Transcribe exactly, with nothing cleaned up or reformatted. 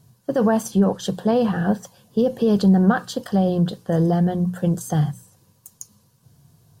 For the West Yorkshire Playhouse, he appeared in the much-acclaimed "The Lemon Princess".